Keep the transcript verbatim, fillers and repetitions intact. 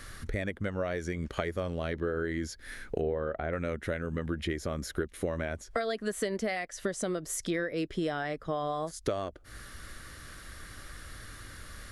panic memorizing Python libraries, or, I don't know, trying to remember JSON script formats. Or like the syntax for some obscure A P I call. Stop.